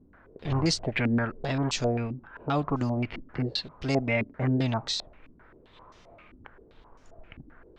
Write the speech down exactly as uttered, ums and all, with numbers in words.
In this tutorial, I will show you how to do with this playback in Linux.